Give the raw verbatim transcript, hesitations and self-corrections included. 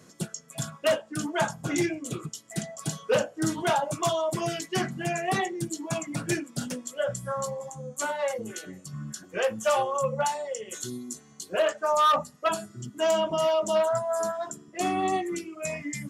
That's the rap for you. That's the right, mama. Just any way you do. That's alright. That's alright. That's alright. Now, mama. Any way you